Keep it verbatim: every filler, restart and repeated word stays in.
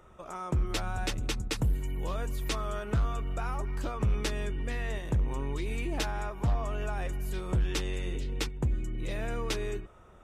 I'm right. What's fun about commitment when we have all life to live? Yeah, we're